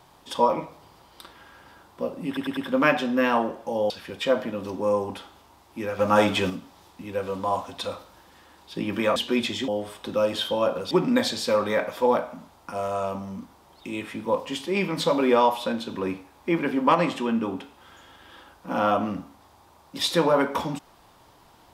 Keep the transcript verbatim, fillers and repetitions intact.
title. But you can, you can imagine now, or if you're champion of the world, you'd have an agent, you'd have a marketer. So you'd be up speeches of today's fighters. Wouldn't necessarily have to fight. Um, if you've got just even somebody half sensibly, even if your money's dwindled, um, you still have a constant